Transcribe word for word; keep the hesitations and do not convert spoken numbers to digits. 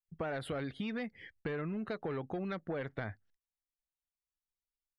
para su aljibe, pero nunca colocó una puerta.